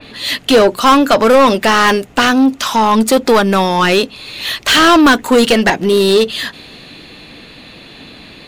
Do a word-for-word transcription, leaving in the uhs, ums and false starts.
เกี่ยวข้องกับเรื่องของการตั้งท้องเจ้าตัวน้อยถ้ามาคุยกันแบบนี้